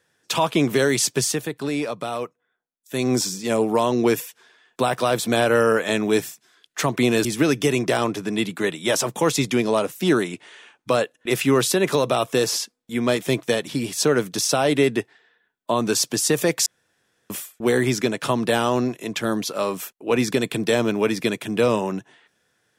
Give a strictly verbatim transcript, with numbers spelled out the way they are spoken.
talking very specifically about things, you know, wrong with Black Lives Matter and with Trumpianism. He's really getting down to the nitty gritty. Yes, of course, he's doing a lot of theory, but if you were cynical about this, you might think that he sort of decided on the specifics of where he's going to come down in terms of what he's going to condemn and what he's going to condone.